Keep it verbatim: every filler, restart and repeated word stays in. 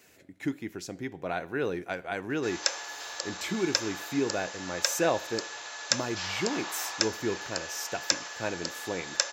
kooky for some people, but I really, I, I really intuitively feel that in myself, that my joints will feel kind of stuffy, kind of inflamed.